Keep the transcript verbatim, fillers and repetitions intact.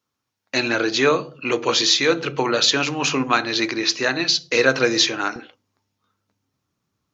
En la regió, l'oposició entre poblacions musulmanes i cristianes era tradicional.